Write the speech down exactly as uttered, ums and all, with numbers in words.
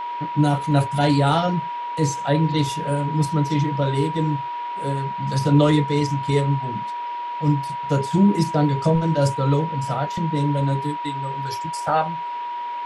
nach, nach drei Jahren ist eigentlich, äh, muss man sich überlegen, äh, dass der neue Besen kehren wohnt. Und dazu ist dann gekommen, dass der Logan Sargent, den wir natürlich den wir unterstützt haben,